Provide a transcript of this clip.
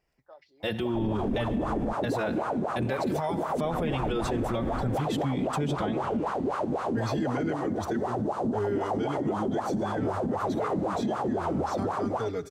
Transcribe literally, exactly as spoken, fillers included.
Er du, er, altså, er den danske fag, fagforening blevet til en flok konfliktsky tøsedreng? Man kan sige, at medlemmerne bestemmer. Øh, medlemmerne er ikke til det, eller hvad for skrevet politik, eller sagt andre, eller